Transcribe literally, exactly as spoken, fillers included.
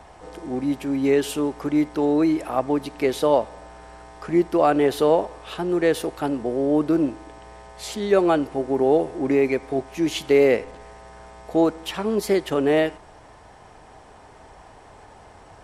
우리 주 예수 그리스도의 아버지께서 그리스도 안에서 하늘에 속한 모든 신령한 복으로 우리에게 복 주시되 곧 창세 전에